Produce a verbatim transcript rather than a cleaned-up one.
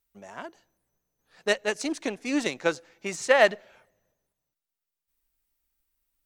mad? That, that seems confusing because he said,